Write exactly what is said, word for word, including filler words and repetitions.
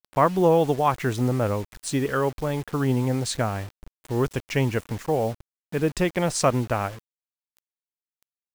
Far below, the watchers in the meadow could see the aeroplane careening in the sky, for with the change of control, it had taken a sudden dive.